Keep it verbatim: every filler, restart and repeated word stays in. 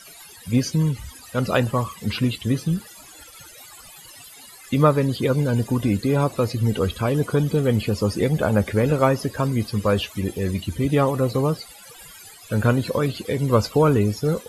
Wissen, ganz einfach und schlicht Wissen. Immer wenn ich irgendeine gute Idee habe, was ich mit euch teilen könnte, wenn ich es aus irgendeiner Quelle reißen kann, wie zum Beispiel äh, Wikipedia oder sowas, dann kann ich euch irgendwas vorlesen